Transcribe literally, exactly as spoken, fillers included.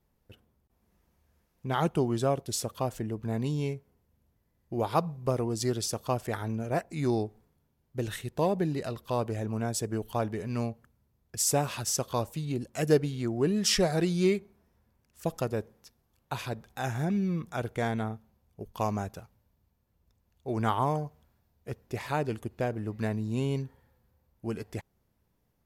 نعته وزارة الثقافة اللبنانية، وعبر وزير الثقافة عن رأيه بالخطاب اللي ألقاه بهالمناسبة، وقال بأنه الساحة الثقافية الأدبية والشعرية فقدت أحد أهم أركانها وقاماتها. ونعاه اتحاد الكتاب اللبنانيين والاتحاد